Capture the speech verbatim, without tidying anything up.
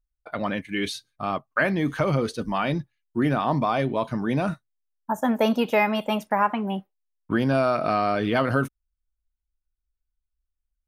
I want to introduce a brand new co-host of mine, Rina Ambai. Welcome, Rina. Awesome. Thank you, Jeremy. Thanks for having me. Rina, uh, you haven't heard